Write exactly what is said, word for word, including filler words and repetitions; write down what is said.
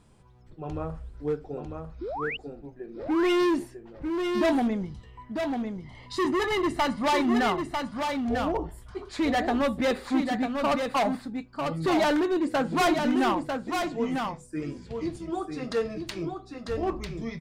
Mama, welcome. Mama, welcome. Please, please. Don't mommy me. Don't mommy me. She's leaving this house right She's now. This house right now. Tree that cannot bear fruit that cannot bear fruit to be cut off. So you are leaving this house right now. This house right now. It's not change anything. It's not change anything. What we do it.